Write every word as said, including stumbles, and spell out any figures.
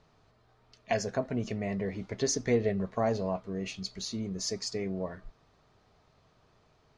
As a company commander, he participated in reprisal operations preceding the Six-Day War.